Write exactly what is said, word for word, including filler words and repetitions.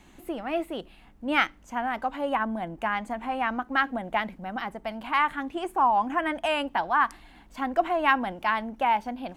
สิไม่สิเนี่ยฉันก็พยายามเหมือนกันฉันพยายามมากๆเหมือนกันถึงแม้มันอาจจะเป็นแค่ครั้งที่สองเท่านั้นเองแต่ว่าฉันก็พยายามเหมือนกันแกฉันเห็น